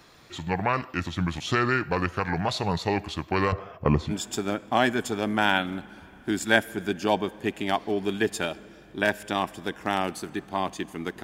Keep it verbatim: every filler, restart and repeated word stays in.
Eso es normal, esto siempre sucede, va a dejar lo más avanzado que se pueda a la to either to the man who's left with the job of picking up all the litter left after the crowds have departed from the